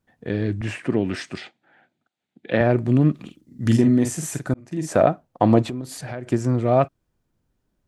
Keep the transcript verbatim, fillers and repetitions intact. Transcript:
e, düstur oluştur. Eğer bunun bilinmesi sıkıntıysa, amacımız herkesin rahat